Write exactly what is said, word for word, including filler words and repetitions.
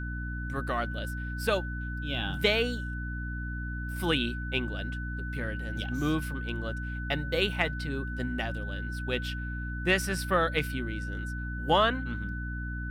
regardless. So yeah, they flee England. The Puritans yes. move from England, and they head to the Netherlands, which this is for a few reasons. One, mm-hmm.